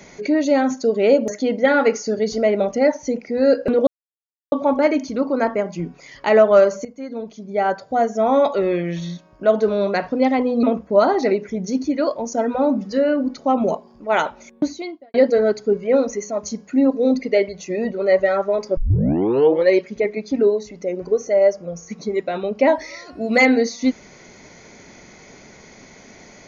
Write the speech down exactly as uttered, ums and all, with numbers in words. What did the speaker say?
que j'ai instauré. Bon, ce qui est bien avec ce régime alimentaire, c'est que on ne reprend pas les kilos qu'on a perdus. Alors, euh, c'était donc il y a trois ans, euh, lors de mon, ma première année de poids, j'avais pris dix kilos en seulement deux ou trois mois. Voilà. Sur une période de notre vie, on s'est senti plus ronde que d'habitude, on avait un ventre, on avait pris quelques kilos suite à une grossesse, bon, ce qui n'est pas mon cas, ou même suite